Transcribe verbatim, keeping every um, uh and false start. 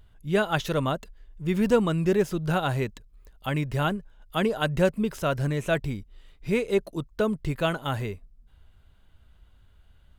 या आश्रमात विविध मंदिरेसुद्धा आहेत आणि ध्यान आणि आध्यात्मिक साधनेसाठी हे एक उत्तम ठिकाण आहे.